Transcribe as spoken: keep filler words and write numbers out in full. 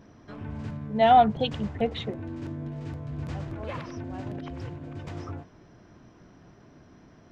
Now I'm taking pictures.